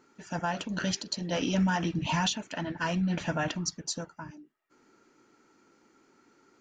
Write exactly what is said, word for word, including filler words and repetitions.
Die Verwaltung richtete in der ehemaligen Herrschaft einen eigenen Verwaltungsbezirk ein.